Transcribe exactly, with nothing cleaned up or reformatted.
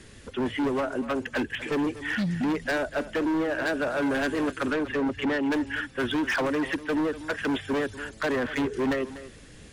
التونسية والبنك الإسلامي للتنمية. هذا هذين القرضين سيمكنان من تزويد حوالي ستمائة أكثر من ستمائة قرية في ولاية